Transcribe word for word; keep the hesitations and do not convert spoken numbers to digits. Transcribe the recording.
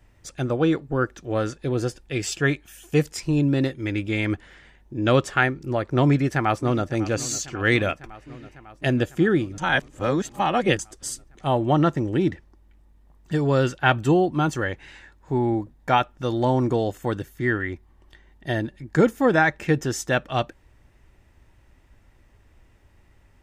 And the way it worked was it was just a straight fifteen minute mini game. No time, like no media timeouts, no nothing, just straight up. And the Fury fought against a one nothing lead. It was Abdul Mansouri who got the lone goal for the Fury. And good for that kid to step up